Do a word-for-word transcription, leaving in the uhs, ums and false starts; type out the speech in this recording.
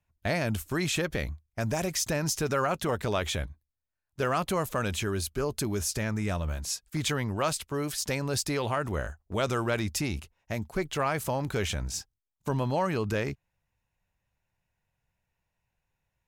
and free shipping, and that extends to their outdoor collection. Their outdoor furniture is built to withstand the elements, featuring rust-proof stainless steel hardware, weather-ready teak, and quick-dry foam cushions. For Memorial Day,